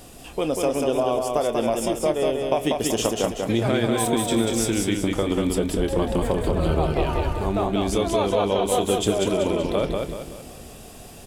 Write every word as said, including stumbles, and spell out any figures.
Până să ajunge la starea de masitare, va fi peste șapte ani. Mihai Enescu, inginer silvic în cadrul inițiativei Plantul Factor Neronia. Am mobilizat undeva la o sută cincizeci de voluntari.